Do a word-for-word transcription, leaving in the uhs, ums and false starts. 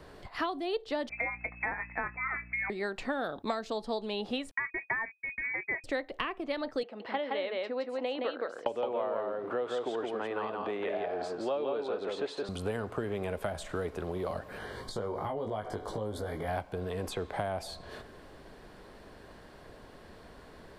how they judge your term. Marshall told me he's strict, academically competitive to its, to its neighbors. neighbors. Although our growth scores may not be as low as other systems, they're improving at a faster rate than we are. So I would like to close that gap and answer pass